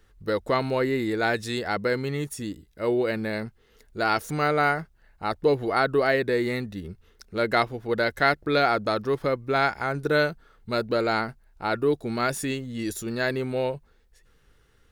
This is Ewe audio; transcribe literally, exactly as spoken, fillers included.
Bekua mɔ yeye la dzi abe miniti ewo ene. Le afi ma la, akpɔ ʋu aɖo ayi ɖe yen ɖi. Le gaƒoƒo ɖeka kple agbadroƒe bla andre megbe la, aɖo Kumasi yi Sunyani mɔ